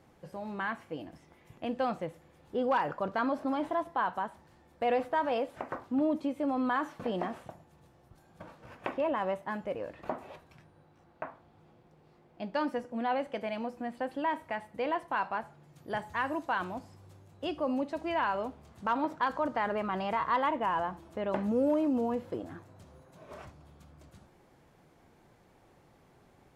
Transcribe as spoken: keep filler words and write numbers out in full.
son más finos. Entonces, igual, cortamos nuestras papas, pero esta vez muchísimo más finas que la vez anterior. Entonces, una vez que tenemos nuestras lascas de las papas, las agrupamos y con mucho cuidado vamos a cortar de manera alargada, pero muy muy fina.